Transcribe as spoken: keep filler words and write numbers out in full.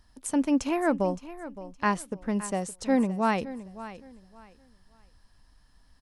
Something terrible, asked the princess, turning white.